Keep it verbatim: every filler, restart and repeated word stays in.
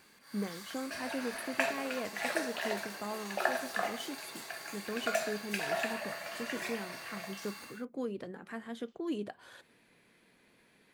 男生他就是粗枝大叶，他就是可以去包容做出好的事情，那都是出于他男生的本，就是这样的，他还是不是故意的，哪怕他是故意的。